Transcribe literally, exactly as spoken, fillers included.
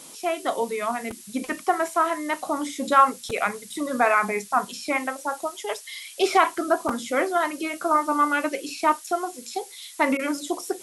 şey de oluyor hani gidip de mesela hani ne konuşacağım ki hani bütün gün beraberiz tam iş yerinde mesela konuşuyoruz iş hakkında konuşuyoruz ve hani geri kalan zamanlarda da iş yaptığımız için hani birbirimizi çok sık